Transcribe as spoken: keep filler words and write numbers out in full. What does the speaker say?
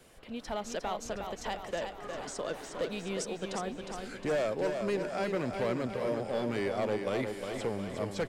Can you tell us about some of the tech that sort of that you use all the time? Yeah, well, I mean, I've been employment all, all my adult life, so I'm, I'm